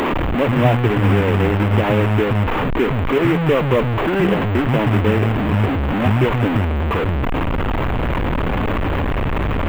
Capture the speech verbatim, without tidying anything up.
Nothing like it in the world. There's a guy up there. Just fill yourself up three and three times a day. Knock your fingers.